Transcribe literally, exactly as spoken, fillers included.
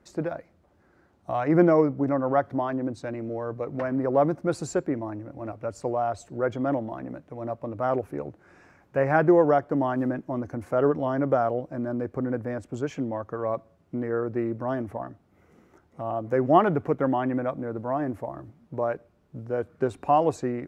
today. Uh, even though we don't erect monuments anymore, but when the eleventh Mississippi Monument went up, that's the last regimental monument that went up on the battlefield, they had to erect a monument on the Confederate line of battle, and then they put an advanced position marker up near the Bryan Farm. Uh, they wanted to put their monument up near the Bryan Farm, but that this policy